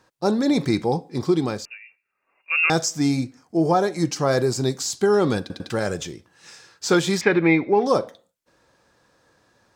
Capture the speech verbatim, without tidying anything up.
on many people, including myself. That's the, well, why don't you try it as an experiment strategy? So she said to me, well, look,